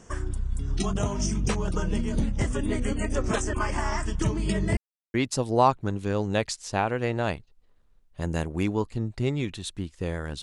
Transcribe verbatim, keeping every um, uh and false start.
Well, don't you do it, little nigga. If a nigga get depressed, it might have to do me a nigga. Streets of Lockmanville next Saturday night, and that we will continue to speak there as